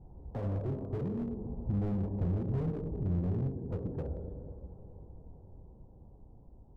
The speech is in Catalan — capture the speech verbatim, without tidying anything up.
Al mateix temps, menys temibles i menys eficaç.